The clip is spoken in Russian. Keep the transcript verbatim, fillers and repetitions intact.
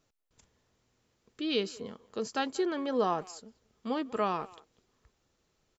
песня константина меладзе мой брат